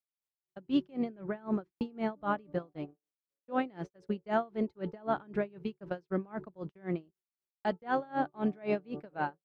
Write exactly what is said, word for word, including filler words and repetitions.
a beacon in the realm of female bodybuilding. Join us as we delve into Adela Andrejevicova's remarkable journey. Adela Andrejevikova,